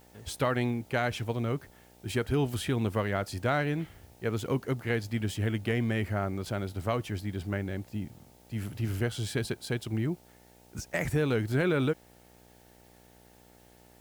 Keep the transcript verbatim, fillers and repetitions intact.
starting cache of wat dan ook. Dus je hebt heel verschillende variaties daarin. Je hebt dus ook upgrades die dus je hele game meegaan. Dat zijn dus de vouchers die je dus meeneemt. Die, die, die verversen steeds, steeds opnieuw. Het is echt heel leuk. Het is heel leuk.